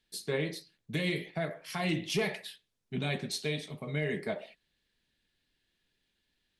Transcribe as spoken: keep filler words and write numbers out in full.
States. They have hijacked United States of America.